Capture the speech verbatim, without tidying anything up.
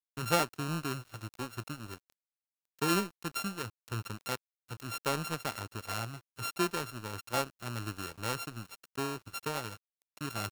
Men her kunne det, har de brug for din hjælp. Gå ud på tier punktum app og de sponsor sig af det ramme og støtter os i vores drøm om at levere massevis af gode historier direkte